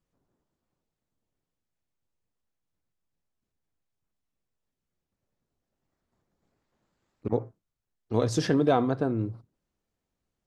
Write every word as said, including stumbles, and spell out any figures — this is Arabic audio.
هو هو السوشيال ميديا عامة